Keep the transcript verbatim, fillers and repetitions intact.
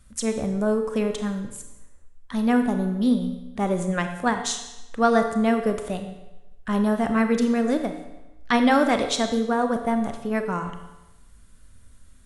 answered in low, clear tones. I know that in me, that is in my flesh, dwelleth no good thing. I know that my Redeemer liveth. I know that it shall be well with them that fear God.